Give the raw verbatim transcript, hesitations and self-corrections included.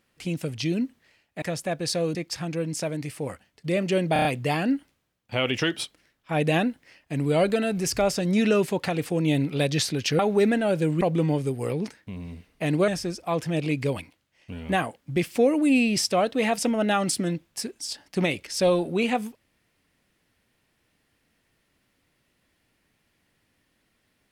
eighteenth of June, Podcast episode six hundred seventy-four. Today I'm joined by Dan. Howdy, troops. Hi, Dan. And we are going to discuss a new law for Californian legislature, how women are the real problem of the world, mm. and where this is ultimately going. Yeah. Now, before we start, we have some announcements to make. So we have